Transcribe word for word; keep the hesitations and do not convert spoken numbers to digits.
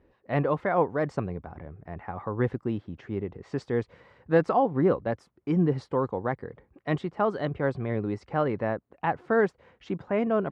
And O'Farrell read something about him and how horrifically he treated his sisters. That's all real. That's in the historical record. And she tells N P R's Mary Louise Kelly that at first she planned on